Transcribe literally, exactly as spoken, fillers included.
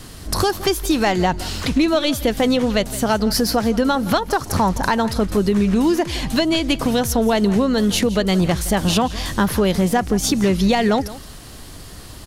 Festival. L'humoriste Fanny Rouvette sera donc ce soir et demain vingt heures trente à l'entrepôt de Mulhouse. Venez découvrir son One Woman Show. Bon anniversaire Jean. Info et résa possible via l'entrepôt.